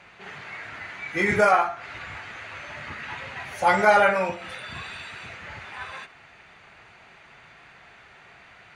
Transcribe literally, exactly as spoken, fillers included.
వివిధ సంఘాలను